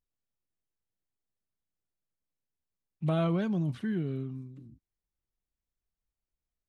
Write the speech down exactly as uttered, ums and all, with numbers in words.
Bah ouais, moi non plus. euh,